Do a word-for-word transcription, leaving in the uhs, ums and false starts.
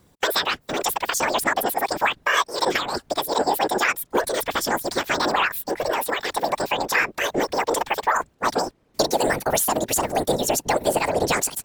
I'm Sandra, and I'm just the professional your small business was looking for. But you didn't hire me because you didn't use LinkedIn Jobs. LinkedIn has professionals you can't find anywhere else, including those who aren't actively looking for a new job, but might be open to the perfect role, like me. In a given month, over seventy percent of LinkedIn users don't visit other leading job sites.